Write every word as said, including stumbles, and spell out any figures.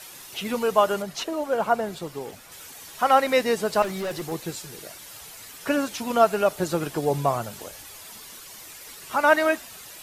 기름을 바르는 체험을 하면서도 하나님에 대해서 잘 이해하지 못했습니다. 그래서 죽은 아들 앞에서 그렇게 원망하는 거예요. 하나님을